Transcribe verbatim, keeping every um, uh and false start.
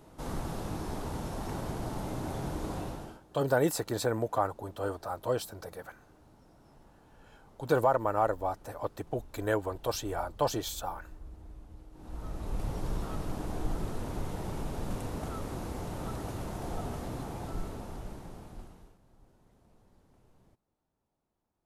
Toimitaan itsekin sen mukaan, kuin toivotaan toisten tekevän. Kuten varmaan arvaatte, otti pukki neuvon tosiaan tosissaan.